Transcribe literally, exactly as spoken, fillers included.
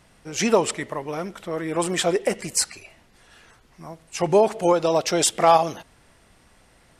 židovský problém, ktorí rozmýšľali eticky. No, čo Boh povedal a čo je správne.